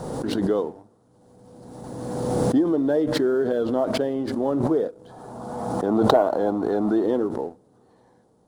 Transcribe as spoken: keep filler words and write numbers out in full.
years ago. Human nature has not changed one whit in the time in, in the interval.